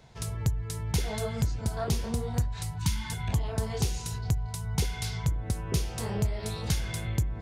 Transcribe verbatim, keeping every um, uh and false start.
London to Paris.